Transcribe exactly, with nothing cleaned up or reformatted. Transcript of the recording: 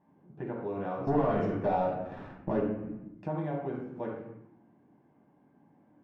pick up loadouts, right. things like that. Like coming up with like